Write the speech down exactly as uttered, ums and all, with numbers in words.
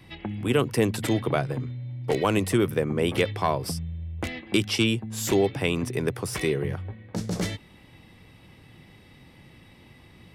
We don't tend to talk about them, but one in two of them may get P A L S, itchy, sore pains in the posterior.